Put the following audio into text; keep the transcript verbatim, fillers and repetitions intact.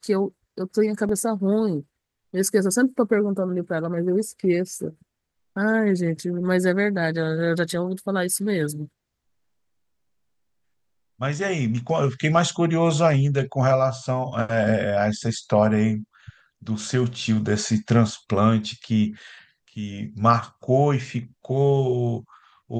que eu, eu tenho a cabeça ruim. Eu esqueço, eu sempre tô perguntando ali pra ela, mas eu esqueço. Ai, gente, mas é verdade, eu já tinha ouvido falar isso mesmo. Mas e aí, me co- eu fiquei mais curioso ainda com relação eh, a essa história aí do seu tio, desse transplante que, que marcou e ficou